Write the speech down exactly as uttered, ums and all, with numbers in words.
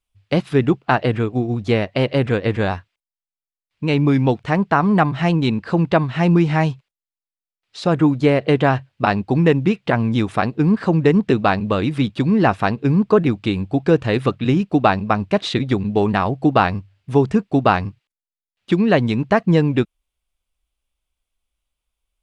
S V A R U U E R R A. Ngày mười một tháng tám năm hai nghìn không trăm hai mươi hai. Soaruye Era, bạn cũng nên biết rằng nhiều phản ứng không đến từ bạn bởi vì chúng là phản ứng có điều kiện của cơ thể vật lý của bạn bằng cách sử dụng bộ não của bạn, vô thức của bạn. Chúng là những tác nhân được